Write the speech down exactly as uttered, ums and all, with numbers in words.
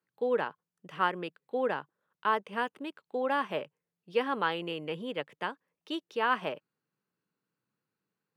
कूड़ा, धार्मिक कूड़ा, आध्यात्मिक कूड़ा है, यह मायने नहीं रखता कि क्या है।